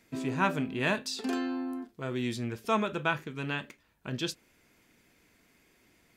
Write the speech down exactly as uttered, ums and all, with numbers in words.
If you haven't yet, where we're using the thumb at the back of the neck and just